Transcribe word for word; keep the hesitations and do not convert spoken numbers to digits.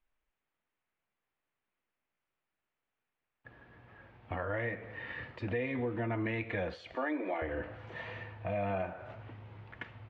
All right, today we're gonna make a spring wire. Uh,